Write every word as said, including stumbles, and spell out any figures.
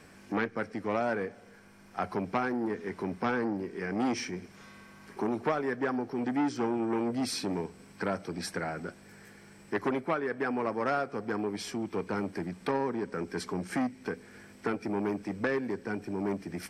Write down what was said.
ma in particolare a compagne e compagni e amici con i quali abbiamo condiviso un lunghissimo tratto di strada e con i quali abbiamo lavorato, abbiamo vissuto tante vittorie, tante sconfitte, tanti momenti belli e tanti momenti difficili.